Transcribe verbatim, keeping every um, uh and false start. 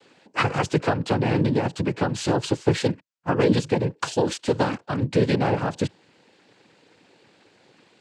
That has to come to an end, and you have to become self-sufficient. Our range is getting close to that. I'm digging. I have to